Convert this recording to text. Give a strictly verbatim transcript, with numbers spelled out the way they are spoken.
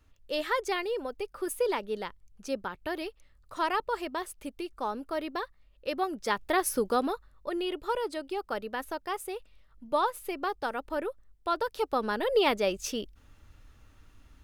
ଏହା ଜାଣି ମୋତେ ଖୁସି ଲାଗିଲା ଯେ ବାଟରେ ଖରାପ ହେବା ସ୍ଥିତି କମ୍ କରିବା ଏବଂ ଯାତ୍ରା ସୁଗମ ଓ ନିର୍ଭରଯୋଗ୍ୟ କରିବା ସକାଶେ ବସ୍ ସେବା ତରଫରୁ ପଦକ୍ଷେପମାନ ନିଆଯାଇଛି।